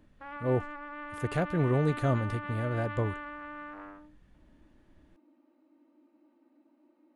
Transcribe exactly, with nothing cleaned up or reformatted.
Oh, if the captain would only come and take me out of that boat.